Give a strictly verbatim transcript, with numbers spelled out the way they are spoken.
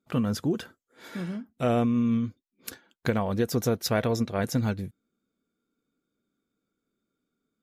und alles gut. Mhm. Ähm, genau, und jetzt so seit zweitausenddreizehn halt